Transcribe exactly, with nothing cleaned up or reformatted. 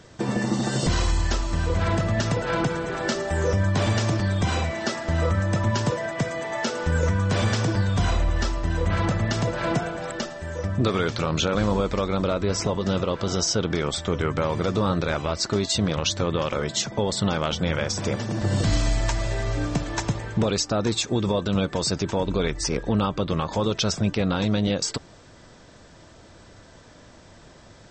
Dobro jutro vam želim, ovo je program Radija Slobodna Evropa za Srbiju, u studiju u Beogradu Andreja Backović i Miloš Teodorović. Ovo su najvažnije vesti. Boris Tadić u dvodnevnoj poseti Podgorici. U napadu na hodočasnike najmanje sto